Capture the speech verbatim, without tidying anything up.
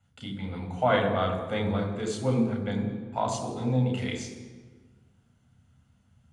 Keeping them quiet about a thing like this wouldn't have been possible in any case.